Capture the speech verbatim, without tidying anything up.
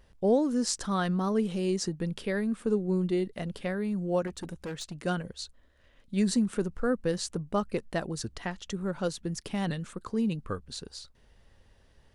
All this time, Molly Hayes had been caring for the wounded and carrying water to the thirsty gunners, using for the purpose the bucket that was attached to her husband's cannon for cleaning purposes.